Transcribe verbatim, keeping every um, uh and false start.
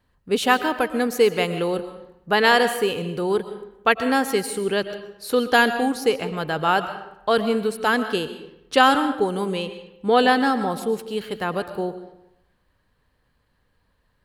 وشاکھاپٹنم سے بنگلور، بنارس سے اندور، پٹنہ سے سورت، سلطانپور سے احمد آباد اور ہندوستان کے چاروں کونوں میں مولانا موصوف کی خطابت کو